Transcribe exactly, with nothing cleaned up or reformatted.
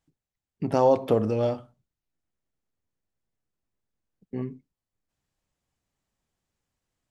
توتر ده بقى. مم.